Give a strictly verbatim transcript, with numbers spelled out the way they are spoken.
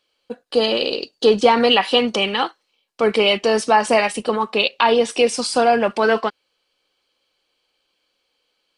que, que llame la gente, ¿no? Porque entonces va a ser así como que, ay, es que eso solo lo puedo